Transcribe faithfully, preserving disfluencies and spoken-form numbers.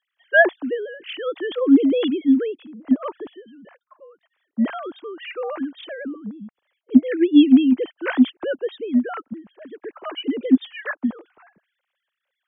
Well, the shelters only ladies in waiting and officers of that court, now so shorn of ceremony, and every evening dislodged purposely in darkness as a precaution against shrapnel fire.